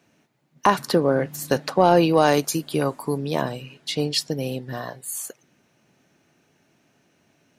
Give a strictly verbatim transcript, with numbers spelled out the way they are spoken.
Afterwards, the Twa-Yuai Jikyo Ku-Miyai changed the name as